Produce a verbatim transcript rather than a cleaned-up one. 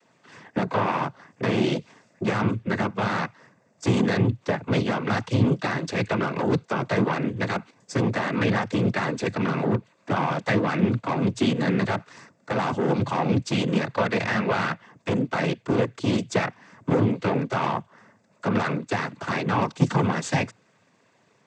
แล้วก็ได้ย้ำนะครับว่าจีนนั้นจะไม่ยอมละทิ้งการใช้กำลังอาวุธต่อไต้หวันนะครับซึ่งการไม่ละทิ้งการใช้กำลังอาวุธต่อไต้หวันของจีนนั้นนะครับกลาโหมของจีนเนี่ยก็ได้อ้างว่าเป็นไปเพื่อที่จะมุ่งตรงต่อกำลังจากภายนอกที่เข้ามาแทรก